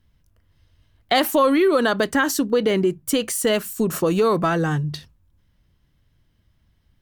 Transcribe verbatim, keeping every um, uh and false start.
Efo riro na better soup wey dem dey take serve food for Yoruba land.